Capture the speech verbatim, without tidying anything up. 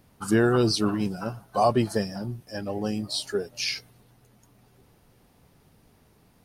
Vera Zorina, Bobby Van, and Elaine Stritch.